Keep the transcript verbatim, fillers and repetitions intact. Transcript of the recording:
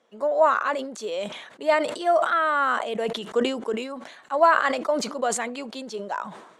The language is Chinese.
伊讲哇，阿玲姐，你安尼摇啊，会落去骨溜骨溜，啊我安尼讲一句无三句紧真咬。